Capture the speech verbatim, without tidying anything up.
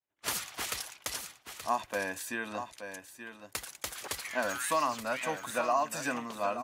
Ah be, sıyırdı. Ah be, sıyırdı. Evet, son anda çok evet, güzel altı canımız vardı.